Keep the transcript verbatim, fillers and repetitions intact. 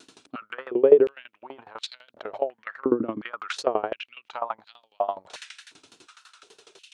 A day later, and we'd have had to hold the herd on the other side, no telling how long.